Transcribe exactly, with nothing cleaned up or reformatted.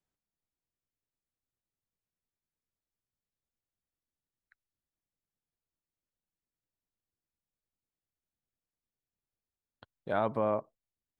Ja, aber